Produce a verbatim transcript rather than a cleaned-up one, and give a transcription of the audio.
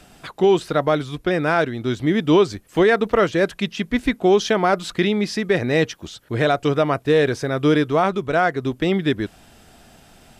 Marcou os trabalhos do plenário em dois mil e doze foi a do projeto que tipificou os chamados crimes cibernéticos. O relator da matéria, senador Eduardo Braga, do P M D B.